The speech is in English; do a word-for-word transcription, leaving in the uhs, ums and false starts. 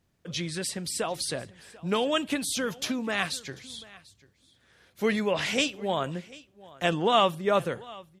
Jesus himself said, "No one can serve two masters, for you will hate one and love the other,